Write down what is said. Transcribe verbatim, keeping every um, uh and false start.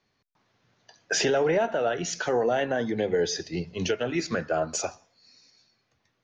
Si è laureata alla East Carolina University in giornalismo e danza.